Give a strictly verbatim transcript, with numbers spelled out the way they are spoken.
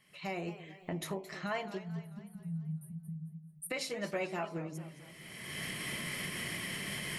Okay, and talk kindly, especially in the breakout rooms.